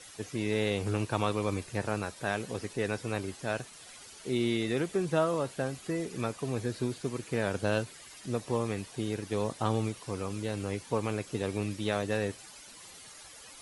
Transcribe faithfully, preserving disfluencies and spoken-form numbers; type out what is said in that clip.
decide nunca más vuelvo a mi tierra natal o se quiere nacionalizar. Y yo lo he pensado bastante, más como ese susto, porque la verdad no puedo mentir, yo amo mi Colombia, no hay forma en la que yo algún día vaya a